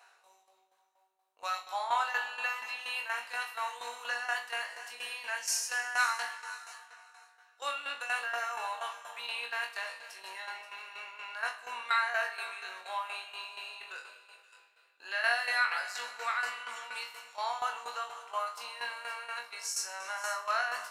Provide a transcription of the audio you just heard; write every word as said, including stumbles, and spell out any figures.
وقال الذين كفروا لا تأتينا الساعة قل بلى وربي لتأتينكم عالم الغيب لا يعزب عنه مثقال ذرة في السماوات